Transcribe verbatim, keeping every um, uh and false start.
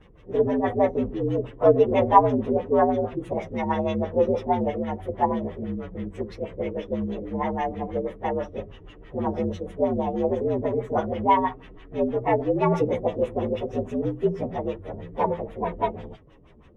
Gdyby negatywnie odbieramy intelektualną zainteresowanie, na wyzwanie, na przekonanie cukrzne, które będzie znamy, na które stało się, nie możemy się spełniać. Ja rozumiem to wszystko, że ja, jak to każdy, ja muszę dostać, jestem dosyć optymistyczny, tak jak to, tam tak